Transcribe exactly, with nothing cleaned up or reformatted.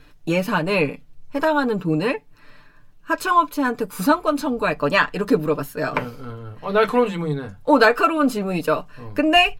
예산을 해당하는 돈을 하청업체한테 구상권 청구할 거냐 이렇게 물어봤어요. 네, 네. 어, 날카로운 질문이네. 어 날카로운 질문이죠. 어. 근데